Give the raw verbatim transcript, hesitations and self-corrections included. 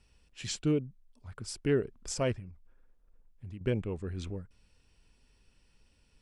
She stood like a spirit beside him, and he bent over his work.